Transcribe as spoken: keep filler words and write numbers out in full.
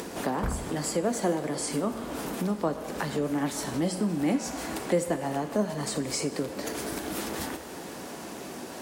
cas, la seva celebració no pot ajornar-se més d'un mes des de la data de la sol·licitud.